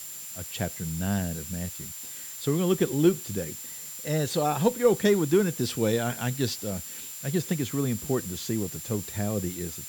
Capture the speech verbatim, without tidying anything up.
of chapter nine of Matthew. So we're going to look at Luke today. And so I hope you're okay with doing it this way. I, I just uh, I just think it's really important to see what the totality is, the